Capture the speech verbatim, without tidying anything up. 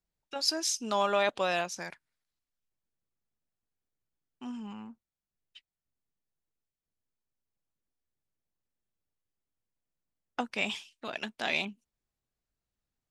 Entonces no lo voy a poder hacer. Ujú. Ok, bueno, está bien.